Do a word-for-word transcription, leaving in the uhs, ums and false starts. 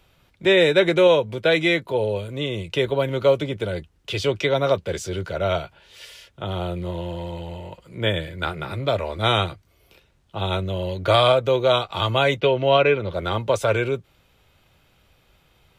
で、だけど、舞台稽古に、稽古場に向かうときってのは、化粧気がなかったりするから、あのー、ねえ、な、なんだろうな。あの、ガードが甘いと思われるのかナンパされる